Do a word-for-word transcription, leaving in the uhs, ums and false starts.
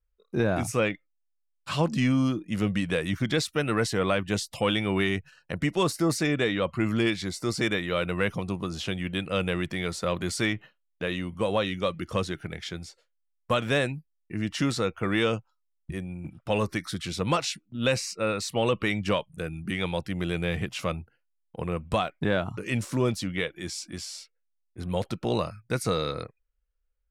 Yeah. It's like, how do you even beat that? You could just spend the rest of your life just toiling away, and people still say that you are privileged. They still say that you are in a very comfortable position. You didn't earn everything yourself. They say that you got what you got because of your connections. But then, if you choose a career in politics, which is a much less, uh, smaller paying job than being a multi-millionaire hedge fund owner, but yeah. the influence you get is is is multiple. Uh. That's a